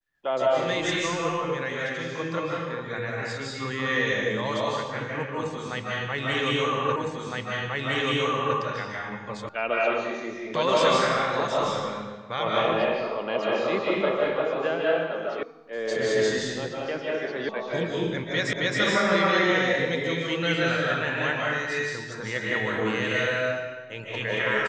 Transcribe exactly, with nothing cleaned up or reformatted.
Si tú Claro. me dices, no, no, mira, yo estoy en contra porque la neta sí influye Dios, por ejemplo, pues no hay, no hay lío, ¿no? Lo platicamos, no hay, no hay lío, ¿no? Lo platicamos, no pasó. Claro, sí, sí, sí. Todo se Bueno, vale, todo se vale. Va, con va, va. eso, con eso. Sí, perfecto. Entonces ya, ya establecido. Sí, sí, Eh, sí. no sé si quieres que empiece yo. Pum, empieza, empieza, hermano, dime, dime qué opinas de la pena de muerte, si te gustaría que volviera, en qué